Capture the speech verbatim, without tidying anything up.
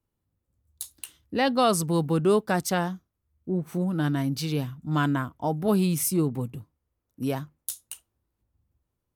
Lagos bụ obodo kacha ukwuu na Naịjirịa mana ọ bụghị isi obodo ya.